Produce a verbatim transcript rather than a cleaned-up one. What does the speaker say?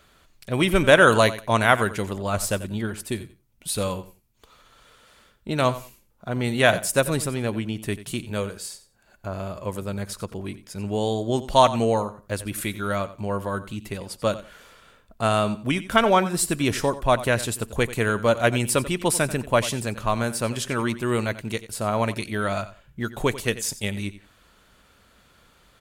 And we've been better, like, on average over the last seven years, too. So, you know, I mean, yeah, it's definitely something that we need to keep notice uh, over the next couple of weeks. And we'll we'll pod more as we figure out more of our details. But um, we kind of wanted this to be a short podcast, just a quick hitter. But, I mean, some people sent in questions and comments, so I'm just going to read through and I can get, so I want to get your uh, your quick hits, Andy.